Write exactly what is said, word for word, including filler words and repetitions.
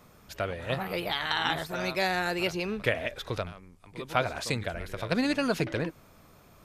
Està bé, eh? Perquè ja està una mica, diguéssim... Què? Escolta'm, fa gràcia encara aquesta falca. Mira, mira l'efecte, mira.